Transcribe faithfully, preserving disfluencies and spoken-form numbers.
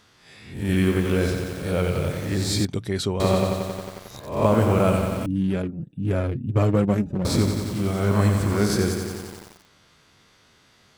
Y digo que era verdad. Y siento que eso va, va a mejorar. Y, al, y, al, y va a haber más información. Y van a haber más influencers